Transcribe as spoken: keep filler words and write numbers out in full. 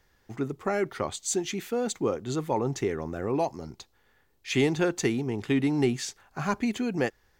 with the Proud Trust since she first worked as a volunteer on their allotment. She and her team, including Nice, are happy to admit